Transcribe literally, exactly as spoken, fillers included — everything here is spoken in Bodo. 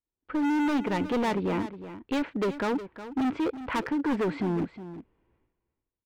फैनि नायग्रा गेलारिया एफ डेकआव मोनसे थाखो गोजौसिन।